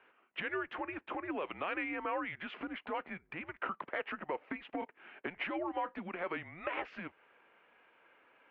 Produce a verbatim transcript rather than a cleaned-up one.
January twentieth, twenty eleven, nine a m hour, you just finished talking to David Kirkpatrick about Facebook, and Joe remarked it would have a massive